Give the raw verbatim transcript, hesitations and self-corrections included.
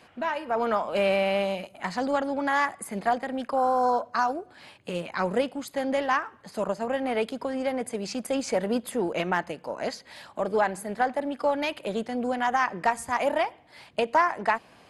Bai, ba, bueno, e, azaldu behar duguna da, zentral termiko hau e, aurre ikusten dela Zorrozaurren eraikiko diren etxe bizitzei zerbitzu emateko, ez? Orduan, zentral termiko honek egiten duena da gaza erre eta gaz